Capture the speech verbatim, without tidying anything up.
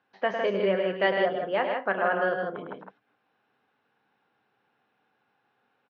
està sent realitat i ampliat per la banda de ponent.